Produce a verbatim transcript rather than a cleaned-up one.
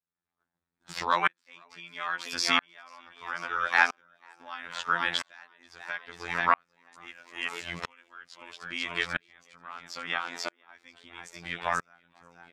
Throw it eighteen yards to C out on the perimeter at the line of scrimmage. That is effectively a run. If, if you put it where it's supposed to be and give it a chance to run. So yeah, so I think he needs to be a part of that.